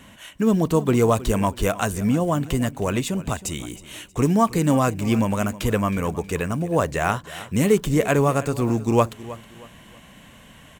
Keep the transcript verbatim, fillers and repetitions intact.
niwe mutongoria wa kiama kia Azimio One Kenya Coalition Party kuri mwaka-ini wa ngiri ĩmwe magana kenda ma mĩrongo kenda na mũgwanja ni arikirie ari wa gatatu rungu rwa